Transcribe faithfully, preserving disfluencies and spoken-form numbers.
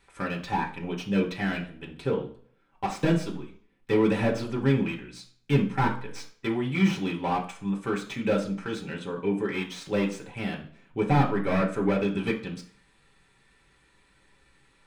for an attack in which no Terran had been killed. Ostensibly, they were the heads of the ringleaders. In practice, they were usually lopped from the first two dozen prisoners or overaged slaves at hand, without regard for whether the victims